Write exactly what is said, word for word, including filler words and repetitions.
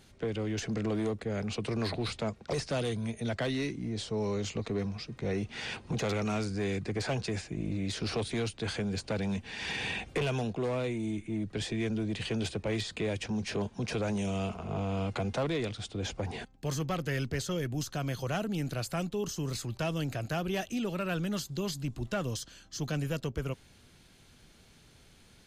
pero yo siempre lo digo que a nosotros nos gusta estar en, en la calle y eso es lo que vemos, que hay muchas ganas de, de que Sánchez y sus socios dejen de estar en, en la Moncloa y, y presidiendo y dirigiendo este país que ha hecho mucho, mucho daño a, a Cantabria y al resto de España. Por su parte, el P S O E busca mejorar, mientras tanto, su resultado en Cantabria y lograr al menos dos diputados. Su candidato Pedro